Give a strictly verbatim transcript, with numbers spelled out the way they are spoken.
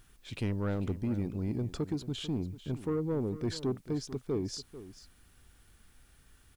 She came round obediently and took his machine, and for a moment they stood face to face.